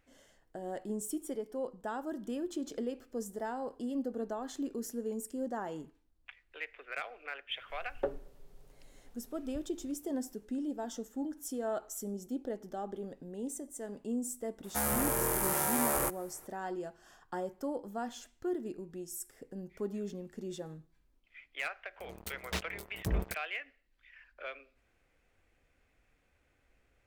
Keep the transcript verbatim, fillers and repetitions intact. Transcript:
In sicer je to Davor Devčič, lep pozdrav in dobrodošli v Slovenski oddaji. Lep pozdrav, najlepša hvala. Gospod Devčič, vi ste nastopili vašo funkcijo, se mi zdi, pred dobrim mesecem in ste prišli s družino v Avstralijo. A je to vaš prvi obisk pod Južnim križem? Ja, tako. To je moj prvi obisk Avstralije. Um,